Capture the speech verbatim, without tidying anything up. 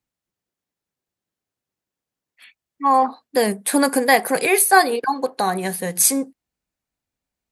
어, 네. 저는 근데 그런 일산 이런 것도 아니었어요. 진,